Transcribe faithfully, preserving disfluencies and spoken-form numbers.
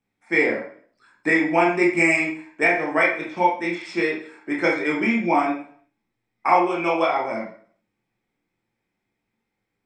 fair. They won the game. They had the right to talk their shit, because if we won, I wouldn't know what I would have.